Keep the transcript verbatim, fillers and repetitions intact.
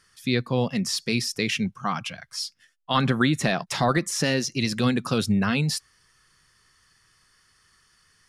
vehicle, and space station projects. On to retail. Target says it is going to close nine